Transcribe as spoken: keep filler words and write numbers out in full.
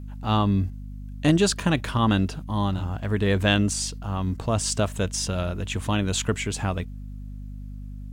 Um, and just kind of comment on uh, everyday events, um, plus stuff that's uh, that you'll find in the scriptures, how they